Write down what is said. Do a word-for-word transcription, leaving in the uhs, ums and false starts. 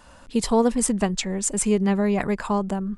He told of his adventures as he had never yet recalled them.